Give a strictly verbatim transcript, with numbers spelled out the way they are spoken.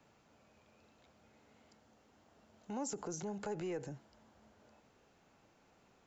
музыку с днем победы